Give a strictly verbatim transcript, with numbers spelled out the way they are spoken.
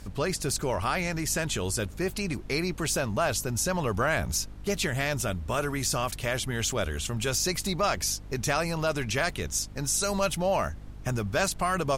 the place to score high-end essentials at fifty to eighty percent less than similar brands. Get your hands on buttery soft cashmere sweaters from just sixty bucks, Italian leather jackets, and so much more. And the best part about